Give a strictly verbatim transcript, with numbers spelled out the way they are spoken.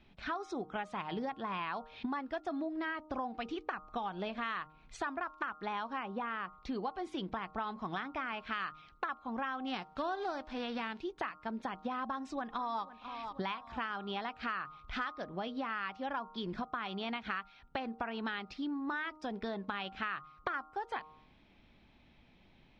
เข้าสู่กระแสเลือดแล้วมันก็จะมุ่งหน้าตรงไปที่ตับก่อนเลยค่ะสำหรับตับแล้วค่ะยาถือว่าเป็นสิ่งแปลกปลอมของร่างกายค่ะตับของเราเนี่ยก็เลยพยายามที่จะกำจัดยาบางส่วนออกและคราวนี้แหละค่ะถ้าเกิดว่ายาที่เรากินเข้าไปเนี่ยนะคะเป็นปริมาณที่มากจนเกินไปค่ะตับก็จะ